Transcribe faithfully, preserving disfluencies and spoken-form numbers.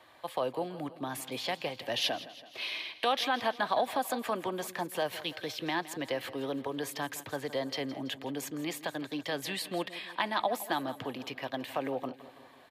Verfolgung mutmaßlicher Geldwäsche. Deutschland hat nach Auffassung von Bundeskanzler Friedrich Merz mit der früheren Bundestagspräsidentin und Bundesministerin Rita Süssmuth eine Ausnahmepolitikerin verloren.